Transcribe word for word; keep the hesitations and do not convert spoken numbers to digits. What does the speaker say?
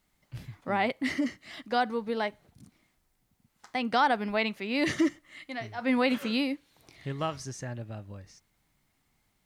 right? God will be like, thank God I've been waiting for you. you know, I've been waiting for you. He loves the sound of our voice.